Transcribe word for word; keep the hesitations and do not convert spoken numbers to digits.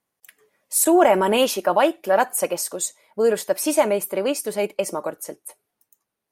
Suure maneežiga Vaikla rattakeskus võõrustab sisemeistrivõistluseid esmakordselt.